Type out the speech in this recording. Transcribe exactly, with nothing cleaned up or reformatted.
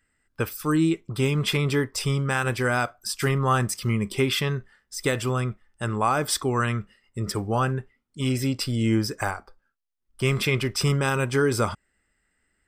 The free Game Changer Team Manager app streamlines communication, scheduling, and live scoring into one easy-to-use app. Game Changer Team Manager is a